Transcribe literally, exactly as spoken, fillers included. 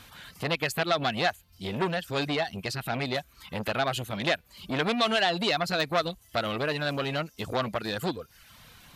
tiene que estar la humanidad. Y el lunes fue el día en que esa familia enterraba a su familiar. Y lo mismo no era el día más adecuado para volver a Llanera de Molinón y jugar un partido de fútbol.